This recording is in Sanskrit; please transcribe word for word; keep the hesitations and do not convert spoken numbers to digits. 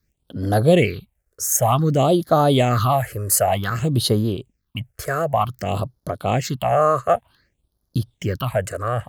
नगरे सामुदायिकायाः हिंसायाः विषये मिथ्यावार्ताः प्रकाशिताः इत्यतः जनाः